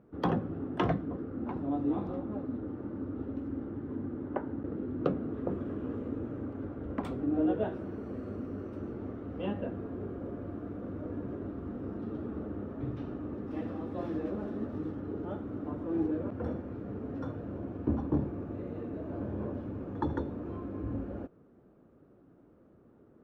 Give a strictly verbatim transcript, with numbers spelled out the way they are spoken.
Talaga. Miyata. Ha?